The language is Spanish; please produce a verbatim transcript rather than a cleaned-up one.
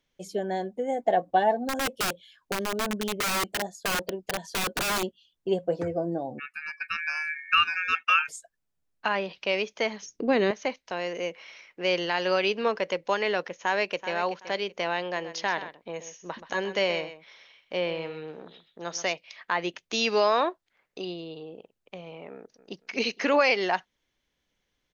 impresionante de atraparnos, de que uno ve un video tras otro y tras otro y, y después yo digo, no. Ay, es que, viste, es- bueno, es esto, eh, de- del algoritmo que te pone lo que sabe que te va a gustar y te va a enganchar. Es bastante, em, no sé, adictivo y, em, y, c- y cruel